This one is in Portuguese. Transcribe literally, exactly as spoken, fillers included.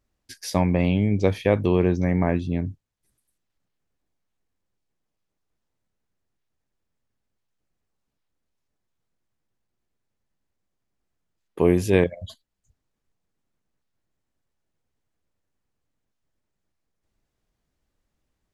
que são bem desafiadoras, né? Imagino. Pois é,